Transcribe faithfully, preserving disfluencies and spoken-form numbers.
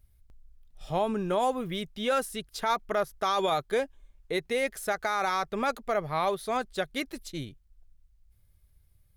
हम नव वित्तीय शिक्षा प्रस्तावक एतेक सकारात्मक प्रभावसँ चकित छी।